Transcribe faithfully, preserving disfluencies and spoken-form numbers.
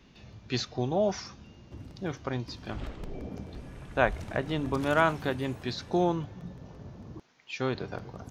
пескунов. Ну, в принципе. Так, один бумеранг, один пескун. Что это такое?